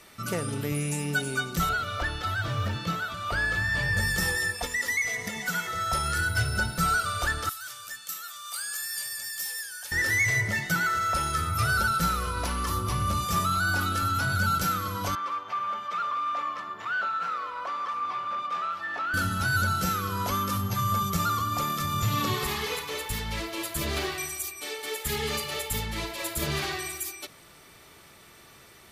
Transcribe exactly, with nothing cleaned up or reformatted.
ਚੱਲੇ।